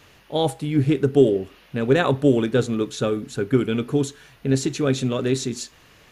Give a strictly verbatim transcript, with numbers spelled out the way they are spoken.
after you hit the ball. Now, without a ball, it doesn't look so so good. And of course, in a situation like this, it's